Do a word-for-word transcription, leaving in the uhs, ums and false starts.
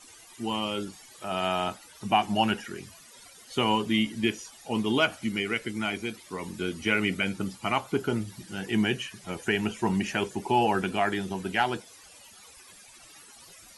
was uh, about monitoring. So the this on the left, you may recognize it from the Jeremy Bentham's Panopticon uh, image, uh, famous from Michel Foucault or the Guardians of the Galaxy.